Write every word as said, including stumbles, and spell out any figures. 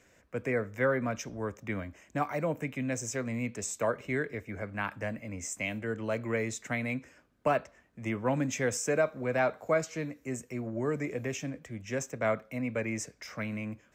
but they are very much worth doing. Now, I don't think you necessarily need to start here if you have not done any standard leg raise training, but the Roman chair sit-up, without question, is a worthy addition to just about anybody's training